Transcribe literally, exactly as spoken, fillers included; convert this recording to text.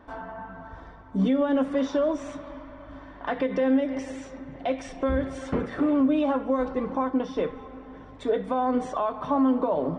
U N officials, academics, experts with whom we have worked in partnership to advance our common goal.